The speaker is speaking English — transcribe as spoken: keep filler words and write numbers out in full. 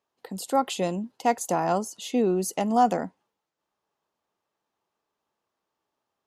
Construction, textiles, shoes and leather.